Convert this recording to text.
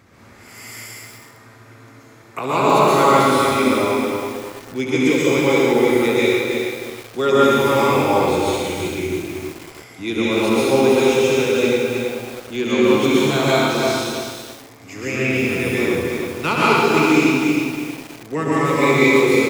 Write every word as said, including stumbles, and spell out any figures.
A lot of times, you know, we get to a point where we get where the final walls is usually. You know, it's this whole relationship thing, you know, we just have this dream. Not that we weren't going to be able